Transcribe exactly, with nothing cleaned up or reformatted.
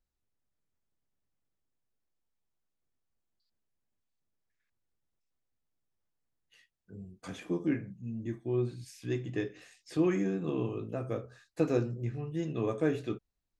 うん、賢く旅行すべきで、そういうのをなんか、ただ日本人の若い人